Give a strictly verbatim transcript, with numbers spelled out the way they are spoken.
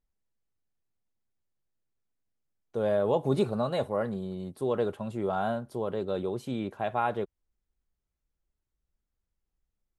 对，我估计可能那会儿你做这个程序员，做这个游戏开发这。